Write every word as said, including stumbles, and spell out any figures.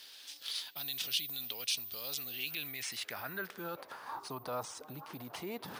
an den verschiedenen deutschen Börsen regelmäßig gehandelt wird, sodass Liquidität